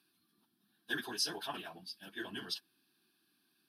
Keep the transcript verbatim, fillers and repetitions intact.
They recorded several comedy albums and appeared on numerous